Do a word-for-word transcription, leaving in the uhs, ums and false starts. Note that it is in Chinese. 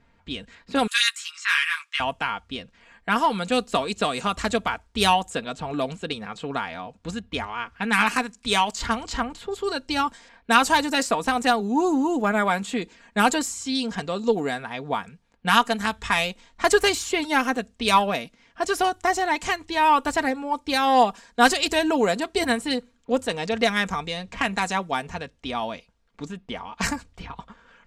便，所以我们就停下来让雕大便。然后我们就走一走以后，他就把雕整个从笼子里拿出来哦，不是雕啊，他拿了他的雕，长长粗粗的雕拿出来，就在手上这样呜呜玩来玩去，然后就吸引很多路人来玩，然后跟他拍，他就在炫耀他的雕哎，他就说大家来看雕，大家来摸雕哦，然后就一堆路人就变成是我整个就晾在旁边看大家玩他的雕哎，不是雕啊雕。